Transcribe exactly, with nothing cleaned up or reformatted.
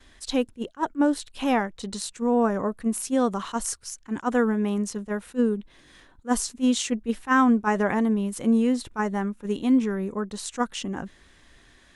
take the utmost care to destroy or conceal the husks and other remains of their food, lest these should be found by their enemies and used by them for the injury or destruction of